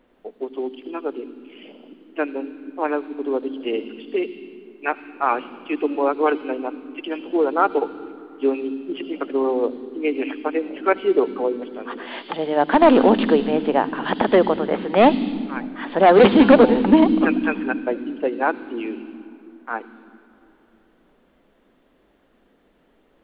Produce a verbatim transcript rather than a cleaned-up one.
放送を聞く中で、だんだん学ぶことができて、そしてなあ中東も悪くないな、的なところだなと、非常に印象インパクトイメージが ひゃくパーセント、ひゃくはちじゅうど変わりました、ね。それではかなり大きくイメージが変わったということですね。はい、それは嬉しいことですね。ちゃんとちゃんとなったら行ってみたいなっていう。はい。